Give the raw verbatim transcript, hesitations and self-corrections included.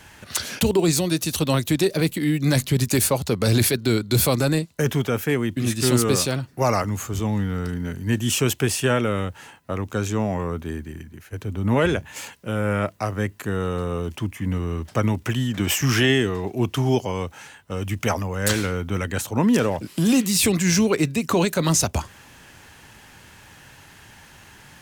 Tour d'horizon des titres dans l'actualité, avec une actualité forte, bah, les fêtes de, de fin d'année. Et tout à fait, oui. Une puisque, édition spéciale. Euh, voilà, nous faisons une, une, une édition spéciale euh, à l'occasion euh, des, des, des fêtes de Noël, euh, avec euh, toute une panoplie de sujets euh, autour euh, du Père Noël, euh, de la gastronomie. Alors, l'édition du jour est décorée comme un sapin.